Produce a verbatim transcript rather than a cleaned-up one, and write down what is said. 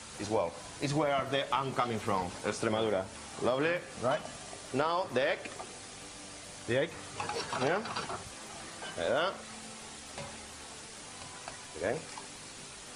as well. It's where the, I'm coming from, Extremadura. Lovely. Right. Now the egg. The egg. Yeah. Like that. Okay.